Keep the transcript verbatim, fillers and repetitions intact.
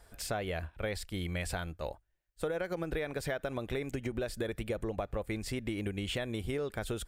Saya Reski Mesanto. Saudara, Kementerian Kesehatan mengklaim tujuh belas dari tiga puluh empat provinsi di Indonesia nihil kasus